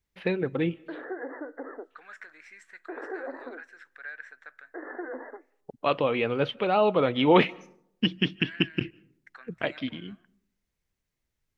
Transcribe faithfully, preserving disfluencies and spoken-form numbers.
Hacerle por ahí. ¿Cómo es que lo hiciste? ¿Cómo es que lograste superar esa etapa? Ah, todavía no lo he superado, pero aquí voy. Mm, con tiempo, ¿no? Aquí.